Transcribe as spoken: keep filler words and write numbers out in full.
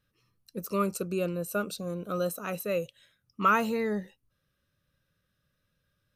it's going to be an assumption unless I say my hair